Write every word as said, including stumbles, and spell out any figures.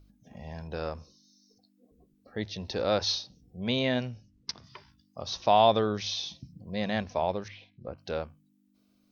and uh, preaching to us men, us fathers, men and fathers, but uh,